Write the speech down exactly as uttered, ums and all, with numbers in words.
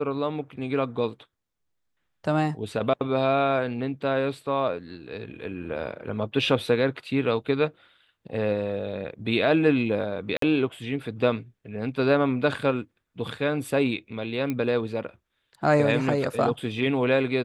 قدر الله ممكن يجيلك جلطة. تمام. وسببها ان انت يا اسطى ال- ال- ال- لما بتشرب سجاير كتير او كده، آه، بيقلل بيقلل الاكسجين في الدم، لان انت دايما مدخل دخان سيء مليان بلاوي زرقاء. ايوه دي فاهمني؟ حقيقة فعلا. فالاكسجين قليل